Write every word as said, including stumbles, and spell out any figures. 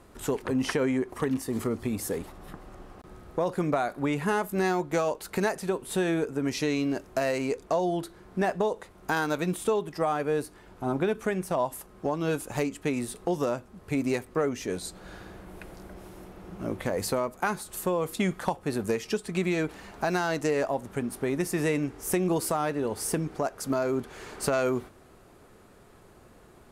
up and show you it printing from a P C. Welcome back. We have now got connected up to the machine a old netbook, and I've installed the drivers, and I'm going to print off one of H P's other P D F brochures. Okay, so I've asked for a few copies of this just to give you an idea of the print speed. This is in single-sided or simplex mode, so